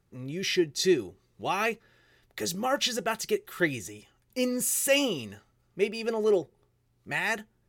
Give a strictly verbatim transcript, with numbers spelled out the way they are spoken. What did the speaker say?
And you should too. Why? Because March is about to get crazy, insane, maybe even a little mad.